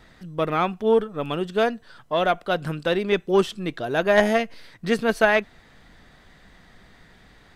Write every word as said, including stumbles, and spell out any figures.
बलरामपुर, रामानुजगंज और आपका धमतरी में पोस्ट निकाला गया है, जिसमें सहायक